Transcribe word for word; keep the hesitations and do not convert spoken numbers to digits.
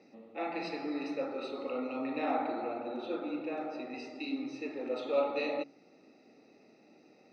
Anche se lui è stato soprannominato durante la sua vita, si distinse per la sua ardente